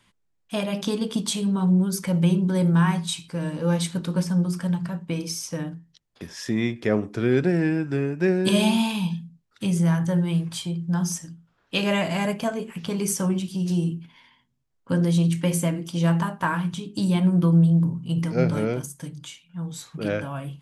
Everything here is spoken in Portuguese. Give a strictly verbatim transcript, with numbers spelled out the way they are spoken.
Era aquele que tinha uma música bem emblemática. Eu acho que eu tô com essa música na cabeça. Sim, que é um. Trararara. É, exatamente. Nossa. Era, era aquele, aquele som de que quando a gente percebe que já tá tarde e é num domingo, então dói Aham, bastante. É um som que é. dói.